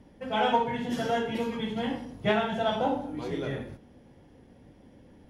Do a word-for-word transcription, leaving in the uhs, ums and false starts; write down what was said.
गाढ़ा कॉम्पिटिशन चल रहा है तीनों के बीच में। क्या नाम है सर आपका?